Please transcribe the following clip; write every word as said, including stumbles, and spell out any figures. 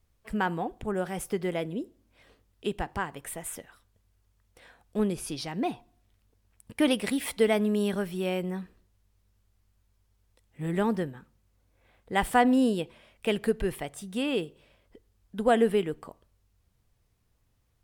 maman pour le reste de la nuit et papa avec sa sœur. On ne sait jamais que les griffes de la nuit reviennent. Le lendemain, la famille, quelque peu fatiguée, doit lever le camp.